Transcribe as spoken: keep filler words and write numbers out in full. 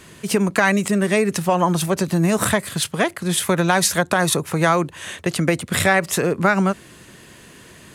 Weet je, om elkaar niet in de reden te vallen, anders wordt het een heel gek gesprek. Dus voor de luisteraar thuis, ook voor jou, dat je een beetje begrijpt uh, waarom het...